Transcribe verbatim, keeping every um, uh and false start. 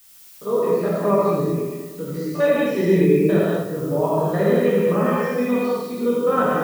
So it's across easily. So despite its heavy weight, uh, the, wa- the diver can command a speed of sixty kilometers per hour.